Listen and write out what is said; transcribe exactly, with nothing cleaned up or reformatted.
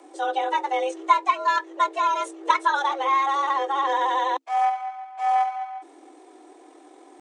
Solo quiero verte feliz, te tengo, me tienes, tan solo de ver.